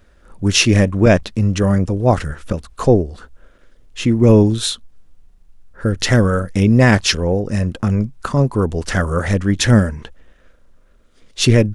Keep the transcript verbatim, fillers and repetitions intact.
which she had wet in drawing the water, felt cold. She rose. Her terror, a natural and unconquerable terror, had returned. She had